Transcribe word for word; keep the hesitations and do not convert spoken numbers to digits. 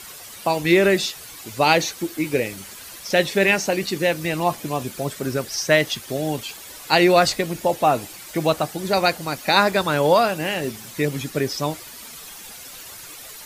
Palmeiras, Vasco e Grêmio. Se a diferença ali tiver menor que nove pontos, por exemplo, sete pontos, aí eu acho que é muito palpável. Porque o Botafogo já vai com uma carga maior, né, em termos de pressão.